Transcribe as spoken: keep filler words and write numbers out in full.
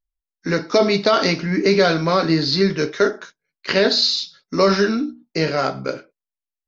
Le comitat inclut également les îles de Kirk, Cres, Logen et Rabe.